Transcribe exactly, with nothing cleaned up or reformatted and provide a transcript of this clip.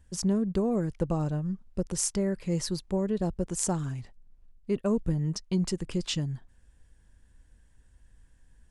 was no door at the bottom, but the staircase was boarded up at the side. It opened into the kitchen.